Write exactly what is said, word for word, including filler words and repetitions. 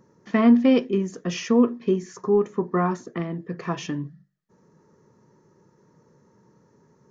Fanfare is a short piece scored for brass and percussion.